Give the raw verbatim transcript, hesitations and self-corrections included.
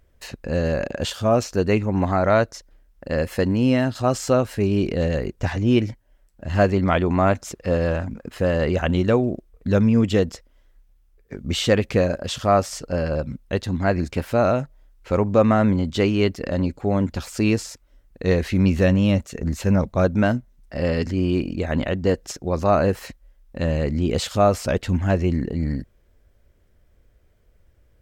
أشخاص لديهم مهارات فنية خاصة في تحليل هذه المعلومات. فيعني لو لم يوجد بالشركة أشخاص عندهم هذه الكفاءة، فربما من الجيد أن يكون تخصيص في ميزانية السنة القادمة لي يعني عدة وظائف لأشخاص عندهم هذه